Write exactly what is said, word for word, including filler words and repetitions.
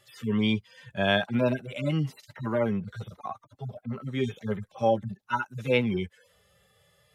for me. Uh, and then at the end, stick around because I've got a couple of interviews I recorded at the venue